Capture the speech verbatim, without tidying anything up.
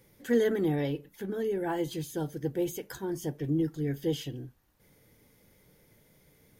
Preliminary, familiarize yourself with the basic concept of nuclear fission.